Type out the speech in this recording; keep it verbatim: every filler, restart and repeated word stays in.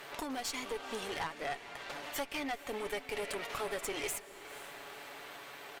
قم شهدت به الأعداء، فكانت مذكرة القادة الإسلاميين